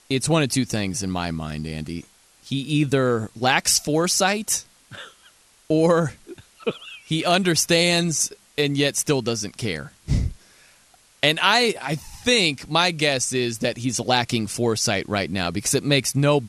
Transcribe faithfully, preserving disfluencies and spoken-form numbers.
it's one of two things in my mind, Andy. He either lacks foresight or he understands and yet still doesn't care. And I, I think my guess is that he's lacking foresight right now because it makes no